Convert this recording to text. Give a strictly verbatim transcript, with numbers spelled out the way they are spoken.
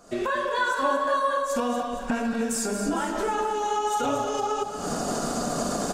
Stop, stop and listen. Stop.